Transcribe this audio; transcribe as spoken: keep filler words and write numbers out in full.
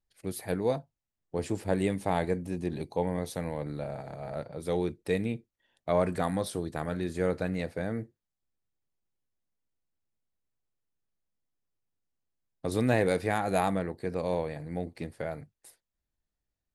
فلوس حلوة، واشوف هل ينفع اجدد الاقامة مثلا ولا ازود تاني، او ارجع مصر ويتعمل لي زيارة تانية، فاهم؟ اظن هيبقى في عقد عمل وكده، اه يعني ممكن فعلا.